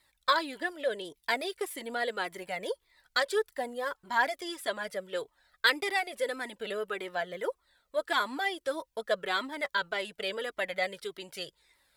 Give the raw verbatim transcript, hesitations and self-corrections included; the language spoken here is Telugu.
ఆ యుగంలోని అనేక సినిమాల మాదిరిగానే, అఛూత్ కన్య భారతీయ సమాజంలో అంటరాని జనం అని పిలువబడే వాళ్ళలో ఒక అమ్మాయితో ఒక బ్రాహ్మణ అబ్బాయి ప్రేమలో పడడాన్ని చూపించే.